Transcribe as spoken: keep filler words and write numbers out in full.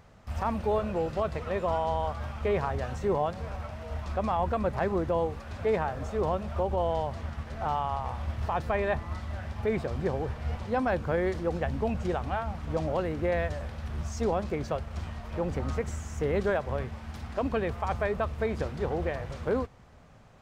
參觀 robotic 呢個機械人燒焊，咁啊，我今日體會到機械人燒焊嗰個啊發揮咧非常之好，因為佢用人工智能啦，用我哋嘅燒焊技術，用程式寫咗入去，咁佢哋發揮得非常之好嘅佢。